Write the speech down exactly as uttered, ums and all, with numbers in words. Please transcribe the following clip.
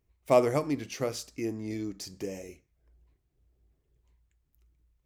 Father, help me to trust in you today.